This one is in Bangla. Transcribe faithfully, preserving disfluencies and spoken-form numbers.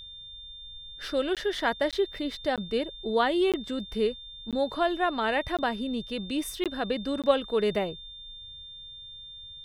ষোলোশো সাতাশি খ্রিষ্টাব্দের ওয়াইয়ের যুদ্ধে মুঘলরা মারাঠা বাহিনীকে বিশ্রীভাবে দুর্বল করে দেয়।